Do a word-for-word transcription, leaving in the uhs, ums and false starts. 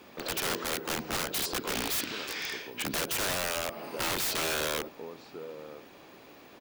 giocare con aceste comisii. Și de aceea o să